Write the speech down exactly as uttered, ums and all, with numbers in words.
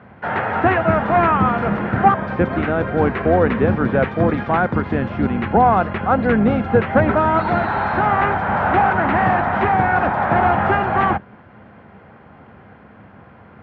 Taylor Braun. fifty-nine point four, and Denver's at forty-five percent shooting. Braun underneath to Trayvon. Turns, one hand jam, and a Denver